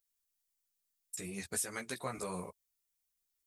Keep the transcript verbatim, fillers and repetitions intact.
Sí, especialmente cuando